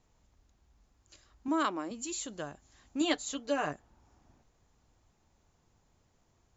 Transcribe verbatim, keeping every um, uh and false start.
мама иди сюда нет сюда